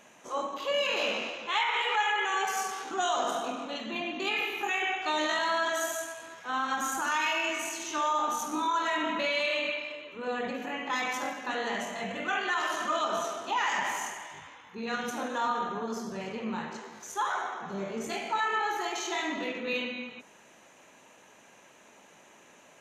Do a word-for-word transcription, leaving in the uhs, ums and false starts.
Okay, everyone knows rose. It will be in different colors, uh, size, show, small and big, uh, different types of colors. Everyone loves rose. Yes, we also love rose very much. So, there is a conversation between